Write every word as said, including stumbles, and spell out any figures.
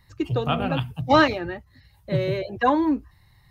que todo mundo acompanha, né? É, então,